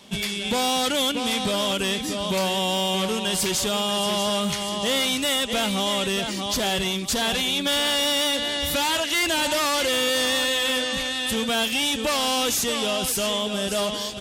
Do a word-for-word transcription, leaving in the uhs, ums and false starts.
بارون میباره بارون ششا عین بهاره کریم کریمه فرقی نداره تو بقی باشه یا سامرا